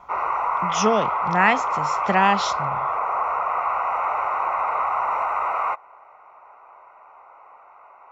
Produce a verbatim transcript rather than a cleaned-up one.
джой настя страшно